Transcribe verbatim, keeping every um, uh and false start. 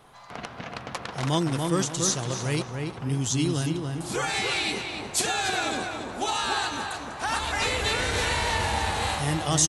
Among the Among first the to celebrate, celebrate New Zealand. New Zealand. Three, two, one, Happy New Year! And Australia.